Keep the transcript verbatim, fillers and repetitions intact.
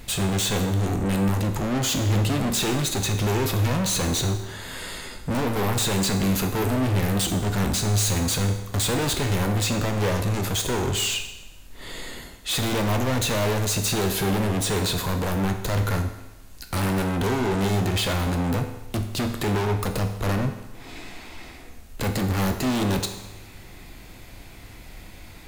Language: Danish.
selve sandhed, men når de bruges i hengiven tjeneste til glæde for Herrens sanser, må vores sanser blive forbundet med Herrens ubegrænsede sanser, og således skal Herren ved sin barmhjertighed forstås. Srila Madhvacharya har citeret følgende udtalelse fra Brahmatarka: Anando nedrishananda ityukte lokataparam pratibhati nat